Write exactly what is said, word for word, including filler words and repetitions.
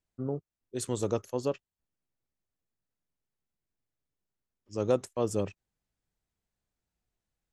عنه، اسمه ذا جاد فازر. ذا جاد فازر.